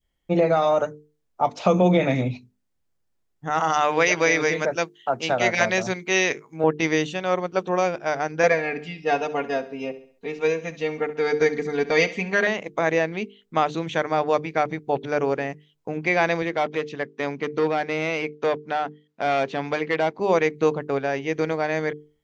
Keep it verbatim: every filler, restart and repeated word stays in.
मिलेगा और आप थकोगे नहीं। हाँ हाँ, वही वही वही म्यूजिक मतलब अच्छा इनके रहता गाने था। सुन के मोटिवेशन और मतलब थोड़ा अ, अंदर एनर्जी ज्यादा बढ़ जाती है, तो इस वजह से जिम करते हुए तो इनके सुन लेता हूँ। एक सिंगर है हरियाणवी, मासूम शर्मा, वो अभी काफी पॉपुलर हो रहे हैं। उनके गाने मुझे काफी अच्छे लगते हैं। उनके दो गाने हैं, एक तो अपना अ, चंबल के डाकू और एक दो खटोला, ये दोनों गाने मेरे